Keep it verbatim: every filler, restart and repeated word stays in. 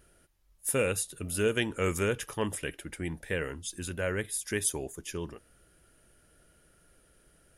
First, observing overt conflict between parents is a direct stressor for children.